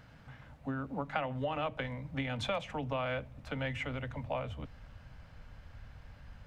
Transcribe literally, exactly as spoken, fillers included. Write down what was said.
We're, we're kind of one-upping the ancestral diet to make sure that it complies with